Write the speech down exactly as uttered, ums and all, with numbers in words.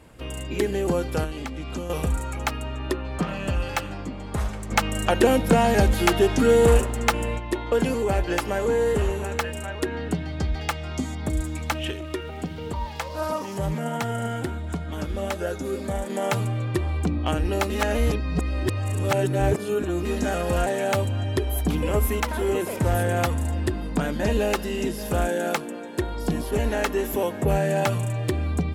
Give me water in the cup. I don't tire to the pray. Only I bless my way. Oh, mama, my mother, good mama. I know me ain't. But I do look in a while. You know fit to expire. My melody is fire. Since when I did for choir.